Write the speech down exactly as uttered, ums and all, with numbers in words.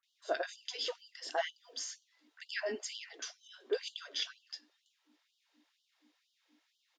Veröffentlichung des Albums begann Seelentour durch Deutschland.